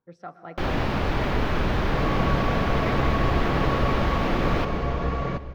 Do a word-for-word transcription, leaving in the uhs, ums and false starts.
yourself like that.